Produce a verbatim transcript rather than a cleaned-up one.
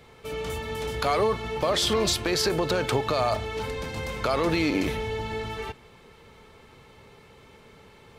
কারোর পার্সোনাল স্পেসে বোধহয় ঢোকা কারোরই